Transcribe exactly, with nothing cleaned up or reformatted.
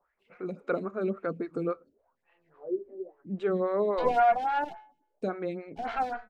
las tramas de los capítulos. Yo Pero ahora, también ajá,